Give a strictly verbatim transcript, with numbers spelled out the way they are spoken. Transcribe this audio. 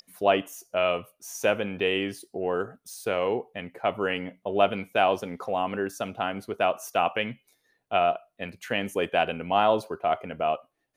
flights of seven days or so and covering eleven thousand kilometers sometimes without stopping. Uh, and to translate that into miles, we're talking about